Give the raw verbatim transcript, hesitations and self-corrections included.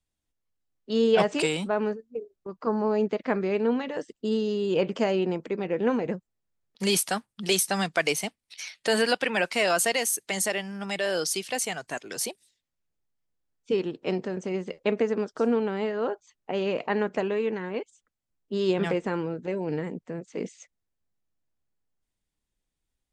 Y así Ok. vamos haciendo como intercambio de números y el que adivine primero el número. Listo, listo, me parece. Entonces lo primero que debo hacer es pensar en un número de dos cifras y anotarlo, ¿sí? Sí, entonces empecemos con uno de dos, eh, anótalo de una vez y No. empezamos de una. Entonces,